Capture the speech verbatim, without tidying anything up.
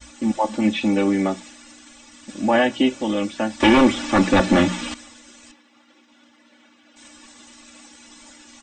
matın içinde uyumak. Bayağı keyif alıyorum. Sen seviyor musun sanat yapmayı?